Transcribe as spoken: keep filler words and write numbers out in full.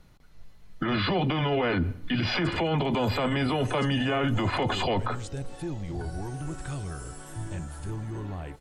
Le jour de Noël, il s'effondre dans sa maison familiale de Foxrock.